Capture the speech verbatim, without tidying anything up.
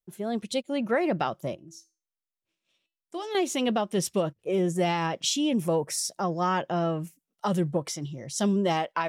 feeling particularly great about things. The one nice thing about this book is that she invokes a lot of other books in here, some that I